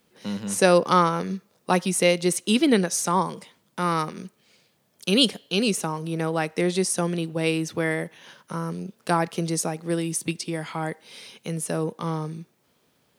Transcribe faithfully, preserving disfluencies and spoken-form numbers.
Mm-hmm. So, um, like you said, just even in a song, um, any any song, you know, like there's just so many ways where um, God can just like really speak to your heart. And so, um,